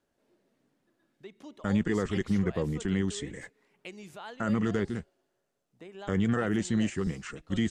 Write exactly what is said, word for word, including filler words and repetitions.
Они приложили к ним дополнительные усилия. А наблюдатели? Они нравились им еще меньше. Где